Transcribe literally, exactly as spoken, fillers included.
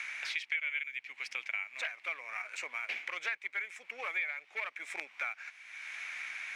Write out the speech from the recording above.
Si spera averne di più quest'altro anno. Certo, allora, insomma, progetti per il futuro, avere ancora più frutta